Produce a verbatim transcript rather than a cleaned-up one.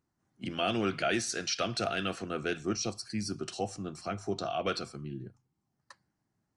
Immanuel Geiss entstammte einer von der Weltwirtschaftskrise betroffenen Frankfurter Arbeiterfamilie.